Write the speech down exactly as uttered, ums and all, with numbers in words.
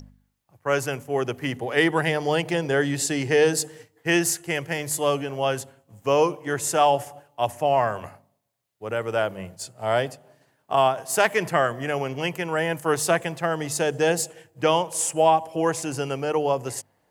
President for the people. Abraham Lincoln, there you see his. His campaign slogan was, vote yourself a farm, whatever that means, all right? Uh, second term, you know, when Lincoln ran for a second term, he said this, don't swap horses in the middle of the